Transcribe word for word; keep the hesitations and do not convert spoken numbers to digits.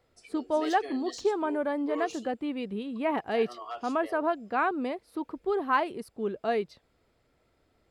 सुपौलक मुख्य मनोरञ्जनक गतिविधि यैह अछि, हमरसभक गाममे सुखपुर हाई इस्कूल अछि।